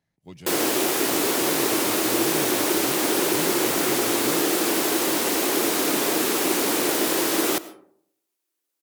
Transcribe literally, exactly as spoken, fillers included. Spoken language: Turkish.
Hoca.